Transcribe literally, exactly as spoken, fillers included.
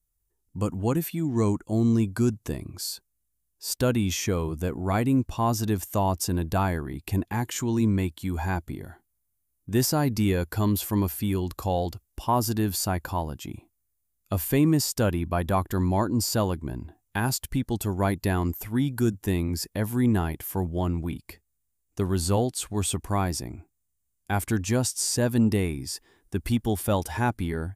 But what if you wrote only good things? Studies show that writing positive thoughts in a diary can actually make you happier. This idea comes from a field called positive psychology. A famous study by Doctor Martin Seligman asked people to write down three good things every night for one week. The results were surprising. After just seven days, the people felt happier